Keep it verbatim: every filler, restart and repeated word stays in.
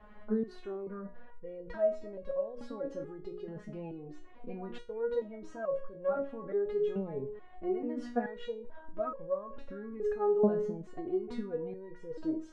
Grew stronger, they enticed him into all sorts of ridiculous games, in which Thornton himself could not forbear to join, and in this fashion Buck romped through his convalescence and into a new existence.